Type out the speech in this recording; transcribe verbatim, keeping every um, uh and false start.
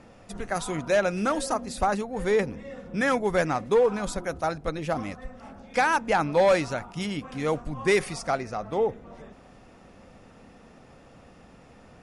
As explicações dela não satisfazem o governo, nem o governador, nem o secretário de Planejamento. Cabe a nós aqui, que é o poder fiscalizador,